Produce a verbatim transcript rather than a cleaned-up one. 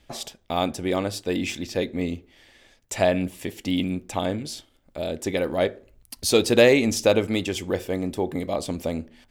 And to be honest, they usually take me ten, fifteen times uh, to get it right. So today, instead of me just riffing and talking about something